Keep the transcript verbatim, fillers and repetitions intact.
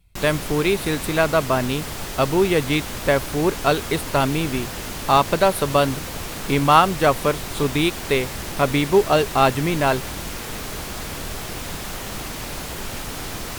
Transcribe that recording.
ਤੈਮੂਰੀ ਸਿਲਸਿਲਾ ਦਾ ਬਾਨੀ ਅਬੂ ਯਜੀਦ ਤੈਫੂਰ ਅਲ-ਇਸਤਾਮੀ ਵੀ ਆਪ ਦਾ ਸਬੰਧ ਇਮਾਮ ਜਾਫਰ ਸੁਦੀਕ ਤੇ ਹਬੀਬੁ ਅਲ-ਆਜਮੀ ਨਾਲ